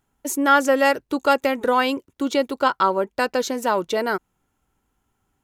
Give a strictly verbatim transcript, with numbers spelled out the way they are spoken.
ना जाल्यार तुका तें ड्रॉइंग तुजें तुका आवडटा तशें जावचें ना.